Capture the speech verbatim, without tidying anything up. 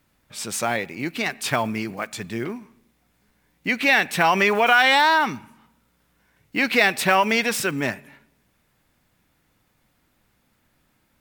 society. You can't tell me what to do. You can't tell me what I am. You can't tell me to submit.